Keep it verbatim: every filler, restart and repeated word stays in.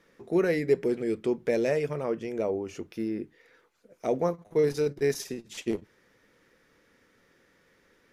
Procura aí depois no YouTube Pelé e Ronaldinho Gaúcho, que alguma coisa desse tipo.